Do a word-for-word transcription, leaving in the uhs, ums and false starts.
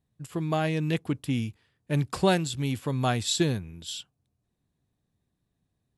from my iniquity, and cleanse me from my sins.